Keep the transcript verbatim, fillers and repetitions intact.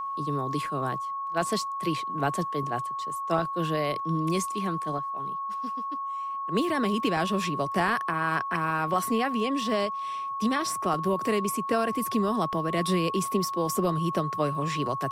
ideme oddychovať. dvadsaťtri, dvadsaťpäť, dvadsaťšesť. To akože nestíham telefóny. My hráme hity vášho života a, a vlastne ja viem, že ty máš skladbu, o ktorej by si teoreticky mohla povedať, že je istým spôsobom hitom tvojho života.